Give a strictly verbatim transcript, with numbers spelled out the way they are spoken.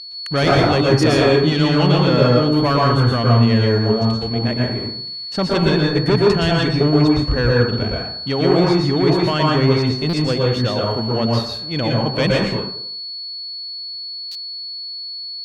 right? Like, like uh, you know, one of the old farmers from the area once told me that something that at good times you always prepare for the bad. You always, you always find ways to insulate yourself from what's, you know, eventually.